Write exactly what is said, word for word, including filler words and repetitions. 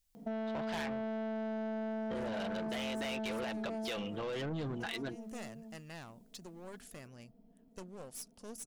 khó khăn. Uh, đây đây kiểu làm cầm chừng thôi, giống như mình nãy mình. Then and now to the Ward family, the Wolves close